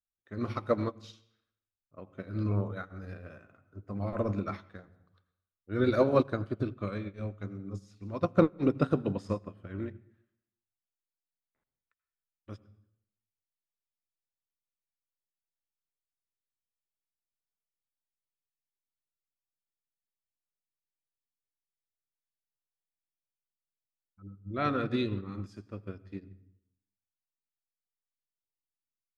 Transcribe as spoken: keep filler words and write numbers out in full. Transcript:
كأنه حكم ماتش، أو كأنه يعني أنت معرض للأحكام. غير الأول كان فيه تلقائية، وكان الناس الموضوع كان متاخد ببساطة، فاهمني؟ بس. لا، أنا قديم، أنا عندي ستة وتلاتين.